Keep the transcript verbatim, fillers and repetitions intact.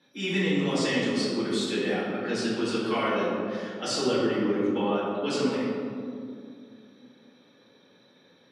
Even in Los Angeles, it would have stood out because it was a car that a celebrity would have bought. It wasn't like